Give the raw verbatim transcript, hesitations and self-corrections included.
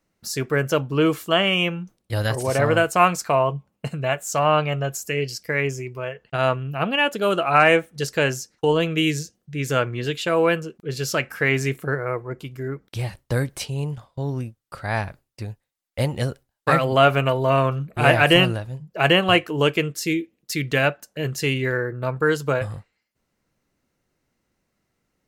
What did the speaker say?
super into Blue Flame. Yo, that's or whatever that song's called. And that song and that stage is crazy. But um, I'm gonna have to go with IVE just because pulling these these uh, music show wins is just like crazy for a rookie group. Yeah, thirteen. Holy crap, dude! And uh, for I, eleven alone, yeah, I, I didn't. eleven. I didn't like look into to depth into your numbers, but uh-huh.